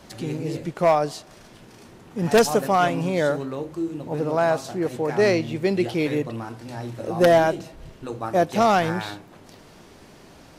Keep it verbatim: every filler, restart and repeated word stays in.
Is because in testifying here over the last three or four days, you've indicated that at times